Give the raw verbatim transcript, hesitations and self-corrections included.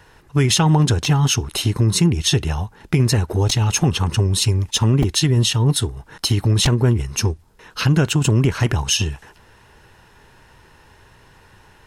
为伤亡者家属提供心理治疗，并在国家创伤中心成立支援小组，提供相关援助。韩德洙总理还表示，